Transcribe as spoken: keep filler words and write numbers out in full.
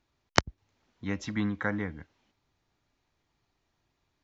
Я тебе не коллега.